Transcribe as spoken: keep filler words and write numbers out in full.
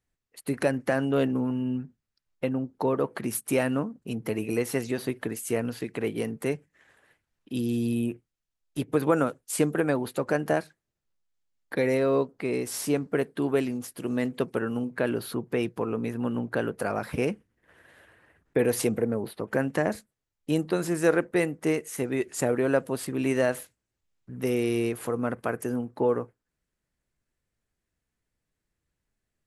Estoy cantando en un, en un coro cristiano, interiglesias. Yo soy cristiano, soy creyente. Y, y pues bueno, siempre me gustó cantar. Creo que siempre tuve el instrumento, pero nunca lo supe y por lo mismo nunca lo trabajé, pero siempre me gustó cantar. Y entonces de repente se, vi- se abrió la posibilidad de formar parte de un coro.